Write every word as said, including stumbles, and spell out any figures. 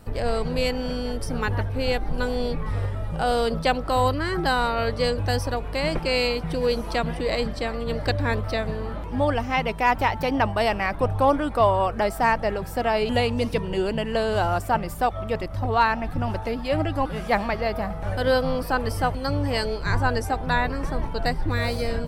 មានសមត្ថភាពនឹងចាំកូនណាដល់យើងទៅស្រុកគេគេជួយចាំជួយអីអញ្ចឹងខ្ញុំគិតថាអញ្ចឹងមូលហេតុនៃការចាក់ចេញដើម្បីអនាគតកូនឬក៏ដោយសារតែលោកស្រីលែងមានជំនឿនៅលើសន្តិសុខយុត្តិធម៌នៅក្នុងប្រទេសយើងឬក៏យ៉ាងម៉េចដែរចារឿងសន្តិសុខហ្នឹងរៀងអសន្តិសុខដែរហ្នឹងក្នុងប្រទេសខ្មែរយើង